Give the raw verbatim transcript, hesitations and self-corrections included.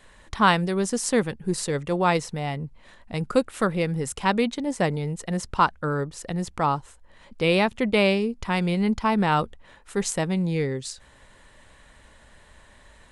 time there was a servant who served a wise man, and cooked for him his cabbage and his onions and his pot herbs and his broth, day after day, time in and time out, for seven years.